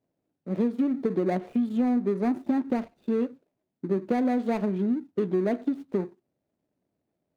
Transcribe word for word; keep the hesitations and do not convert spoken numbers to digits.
résulte de la fusion des anciens quartiers de Kalajarvi et de Lakisto.